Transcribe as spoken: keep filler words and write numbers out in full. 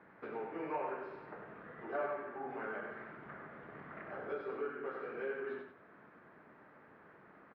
New knowledge to help improve my life. And that's a very question every